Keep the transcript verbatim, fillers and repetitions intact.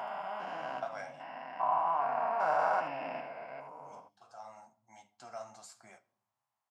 名古屋にミッドタウンミッドランドスクエア